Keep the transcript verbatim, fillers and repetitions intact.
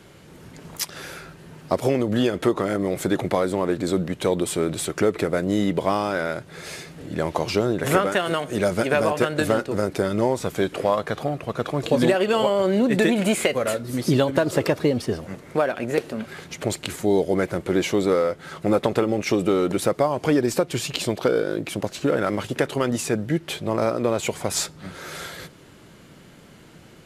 Après, on oublie un peu quand même, on fait des comparaisons avec les autres buteurs de ce, de ce club, Cavani, Ibra, euh, il est encore jeune. Il a vingt et un ans, il, a vingt, il va avoir vingt-deux bientôt. vingt et un ans, ça fait trois quatre ans, trois quatre ans qu'il est. Il est arrivé en août deux mille dix-sept. Voilà, il entame sa quatrième saison. Voilà, exactement. Je pense qu'il faut remettre un peu les choses, euh, on attend tellement de choses de, de sa part. Après, il y a des stats aussi qui sont, très, qui sont particulières, il a marqué quatre-vingt-dix-sept buts dans la, dans la surface.